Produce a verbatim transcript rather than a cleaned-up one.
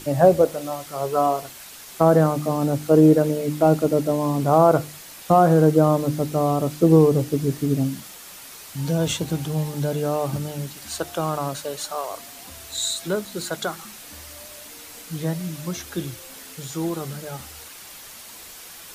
हैबत नाक हज़ार, सारियां कान शरीर में ताकत तवां धार, साहिर जाम सतार सुगो रसग सीरन, दहशत धूम दरिया हमें सटाना सहसार। लफ्ज़ सटाना यानी मुश्किल, ज़ोर भरा